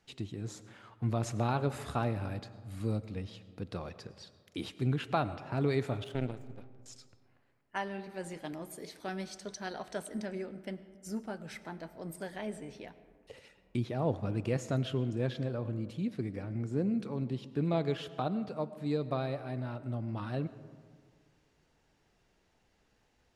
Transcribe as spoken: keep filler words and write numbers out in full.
wichtig ist und was wahre Freiheit wirklich bedeutet. Ich bin gespannt. Hallo Eva, schön, dass du da bist. Hallo lieber Cyranus, ich freue mich total auf das Interview und bin super gespannt auf unsere Reise hier. Ich auch, weil wir gestern schon sehr schnell auch in die Tiefe gegangen sind und ich bin mal gespannt, ob wir bei einer normalen